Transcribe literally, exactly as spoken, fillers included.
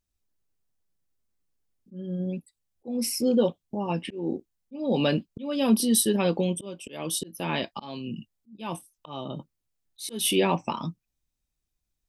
嗯，公司的话就因为我们因为药剂师他的工作主要是在嗯药呃社区药房，